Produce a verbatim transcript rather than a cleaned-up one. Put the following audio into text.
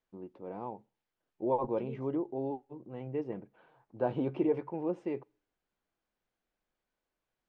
no litoral, ou agora em Isso. julho, ou, né, em dezembro. Daí eu queria ver com você